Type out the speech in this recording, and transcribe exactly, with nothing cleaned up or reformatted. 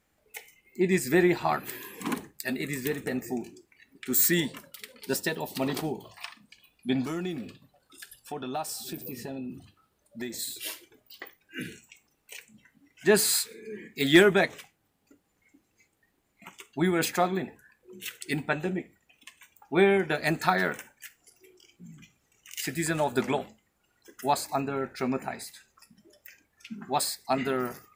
It is very hard and it is very painful to see the state of Manipur been burning for the last fifty-seven days. Just a year back, we were struggling in pandemic, where the entire citizen of the globe was under traumatized, was under